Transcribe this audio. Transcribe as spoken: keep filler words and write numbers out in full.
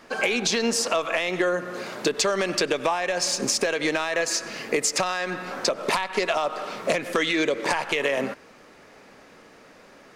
Agents of anger determined to divide us instead of unite us. It's time to pack it up and for you to pack it in.